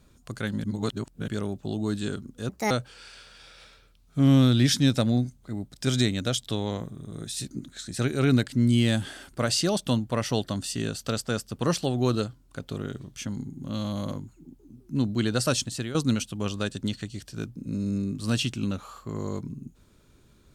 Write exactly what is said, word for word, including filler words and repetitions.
по крайней мере, года первого полугодия, это э, лишнее тому как бы, подтверждение, да, что э, сказать, рынок не просел, что он прошел там все стресс-тесты прошлого года, которые, в общем, э, ну, были достаточно серьезными, чтобы ожидать от них каких-то м, значительных э,